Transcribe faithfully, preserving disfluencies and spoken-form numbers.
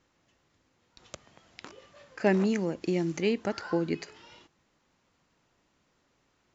камилла и андрей подходит